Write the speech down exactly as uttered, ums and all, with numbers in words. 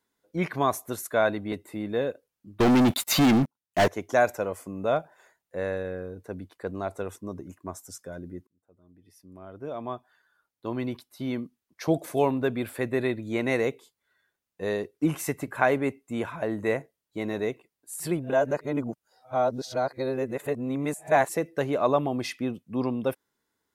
ilk Masters galibiyetiyle Dominic Thiem erkekler tarafında, e, tabii ki kadınlar tarafında da ilk Masters galibiyetini tadan bir isim vardı ama Dominic Thiem çok formda bir Federer'i yenerek, e, ilk seti kaybettiği halde yenerek set dahi alamamış bir durumda